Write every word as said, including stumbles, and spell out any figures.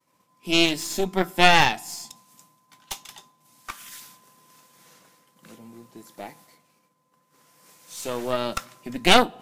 He is super fast. I'm gonna move this back. So, uh, here we go.